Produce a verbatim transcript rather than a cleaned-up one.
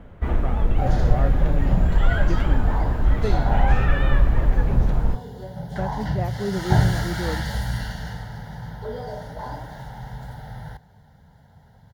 There are so many different things. That's exactly the reason that we do it.